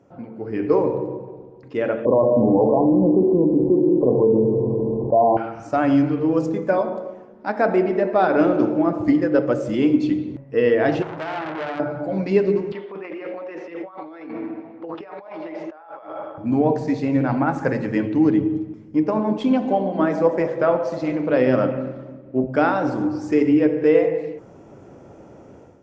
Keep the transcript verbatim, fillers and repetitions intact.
no corredor, que era próximo ao caminho, que eu tinha que subir para poder estar saindo do hospital, acabei me deparando com a filha da paciente é, agitada, com medo do que poderia acontecer com a mãe, porque a mãe já estava no oxigênio, na máscara de Venturi, então não tinha como mais ofertar oxigênio para ela. O caso seria até